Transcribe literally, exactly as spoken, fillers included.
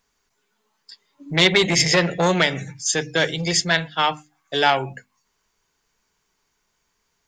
Maybe this is an omen, said the Englishman half aloud.